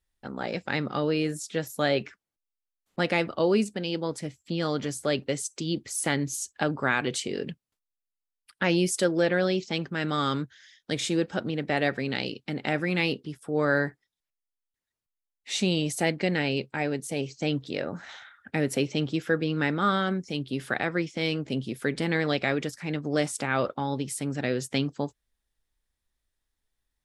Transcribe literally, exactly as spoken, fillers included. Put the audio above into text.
in life. I'm always just like, like I've always been able to feel just like this deep sense of gratitude. I used to literally thank my mom, like she would put me to bed every night, and every night before she said goodnight, I would say, thank you. I would say, thank you for being my mom. Thank you for everything. Thank you for dinner. Like I would just kind of list out all these things that I was thankful for.